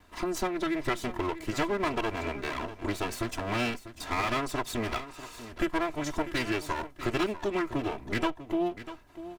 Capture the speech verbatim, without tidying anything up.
환상적인 결승골로 기적을 만들어냈는데요. 우리 선수 정말 자랑스럽습니다. 피파는 공식 홈페이지에서 그들은 꿈을 꾸고 믿었고